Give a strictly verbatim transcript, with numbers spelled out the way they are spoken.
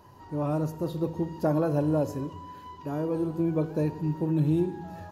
तेव्हा हा रस्तासुद्धा खूप चांगला झालेला असेल. डाव्या बाजूला तुम्ही बघताय पूर्ण ही